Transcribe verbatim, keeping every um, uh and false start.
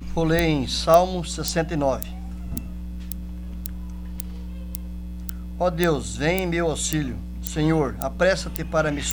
Vou ler em Salmo sessenta e nove. Ó Deus, vem em meu auxílio. Senhor, apressa-te para me